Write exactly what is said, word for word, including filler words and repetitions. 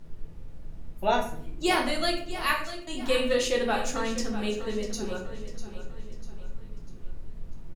philosophy. Yeah, they like yeah, act like they gave a shit about trying to make them into a